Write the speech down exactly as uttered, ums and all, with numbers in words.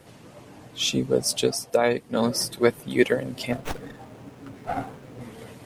She was just diagnosed with uterine cancer.